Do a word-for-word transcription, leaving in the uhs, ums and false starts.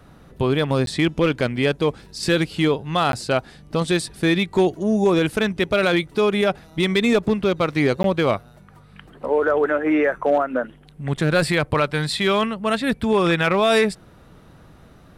podríamos decir, por el candidato Sergio Massa. Entonces, Federico Hugo del Frente para la Victoria, bienvenido a Punto de Partida. ¿Cómo te va? Hola, buenos días, ¿cómo andan? Muchas gracias por la atención. Bueno, ayer estuvo de Narváez.